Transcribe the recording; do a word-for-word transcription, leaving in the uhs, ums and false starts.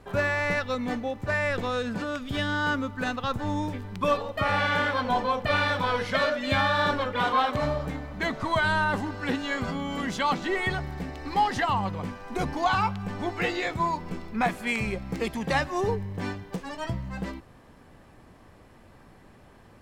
Père, mon beau-père, je viens me plaindre à vous. Beau-père, mon beau-père, je viens me plaindre à vous. De quoi vous plaignez-vous, Jean-Gilles? Mon gendre. De quoi vous plaignez-vous? Ma fille est tout à vous.